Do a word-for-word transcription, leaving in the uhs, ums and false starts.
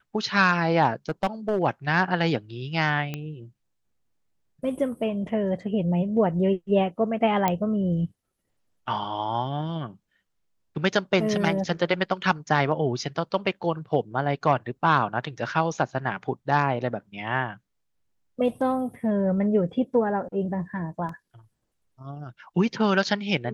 ผู้ชายอ่ะจะต้องบวชนะอะไรอย่างนี้ไงไม่จำเป็นเธอเธอเห็นไหมบวชเยอะแยะก็ไม่ได้อะไรก็มีอ๋อคือไม่จำเป็เนใช่ไหมฉันออจะได้ไม่ต้องทำใจว่าโอ้ฉันต้องต้องไปโกนผมอะไรก่อนหรือเปล่านะถึงจะเข้าศาสนาพุทธได้อะไรแบบเนี้ยไม่ต้องเธอมันอยู่ที่ตัวเราเองต่างหากล่ะอ๋ออุ้ยเธอแล้วฉันเห็นอัน